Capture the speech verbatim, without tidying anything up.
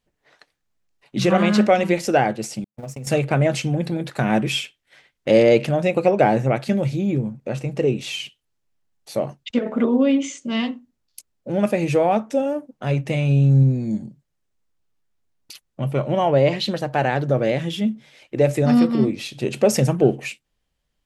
E geralmente é Ah, para a tá. universidade, assim. Então, assim, são equipamentos muito, muito caros, é, que não tem em qualquer lugar. Sei lá, aqui no Rio, eu acho que tem três só. Fiocruz, né? Um na F R J, aí tem um um na U E R J, mas tá parado da U E R J, e deve ter um na Uhum. Fiocruz. Tipo assim, são poucos.